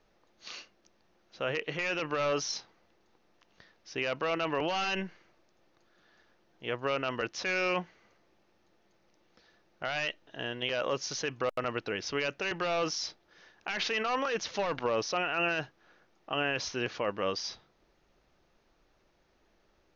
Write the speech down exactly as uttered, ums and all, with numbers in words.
So here are the bros. So you got bro number one. You got bro number two. Alright, and you got, let's just say bro number three. So we got three bros. Actually, normally it's four bros. So I'm, I'm gonna, I'm gonna just do four bros.